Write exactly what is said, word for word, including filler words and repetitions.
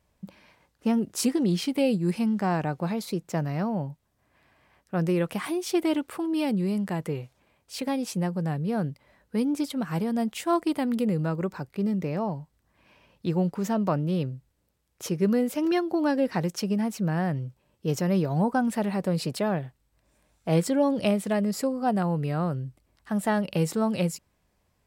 그냥 지금 이 시대의 유행가라고 할 수 있잖아요. 그런데 이렇게 한 시대를 풍미한 유행가들, 시간이 지나고 나면 왠지 좀 아련한 추억이 담긴 음악으로 바뀌는데요. 이공구삼 번님, 지금은 생명공학을 가르치긴 하지만 예전에 영어 강사를 하던 시절 as long as라는 수어가 나오면 항상 as long as